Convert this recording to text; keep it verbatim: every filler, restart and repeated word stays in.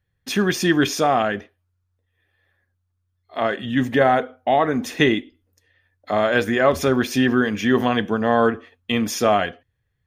Two receiver side, uh, you've got Auden Tate uh, as the outside receiver and Giovanni Bernard inside.